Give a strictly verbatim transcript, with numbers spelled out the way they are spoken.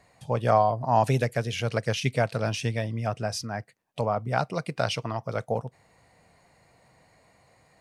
hogy a, a védekezés esetleges sikertelenségei miatt lesznek további átalakítások, hanem akkor ez a korrupt.